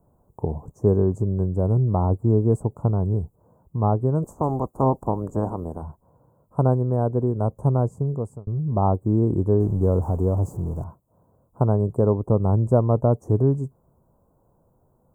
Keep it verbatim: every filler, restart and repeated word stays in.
고 죄를 짓는 자는 마귀에게 속하나니 마귀는 처음부터 범죄함이라. 하나님의 아들이 나타나신 것은 마귀의 일을 멸하려 하심이라. 하나님께로부터 난 자마다 죄를 짓